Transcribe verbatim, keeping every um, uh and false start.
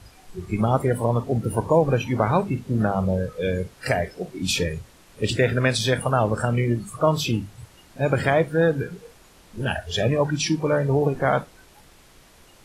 de klimaatweer verandert om te voorkomen dat je überhaupt die toename uh, krijgt op de I C. Dat je tegen de mensen zegt van nou, we gaan nu de vakantie, hè, begrijpen we, nou, we zijn nu ook iets soepeler in de horeca.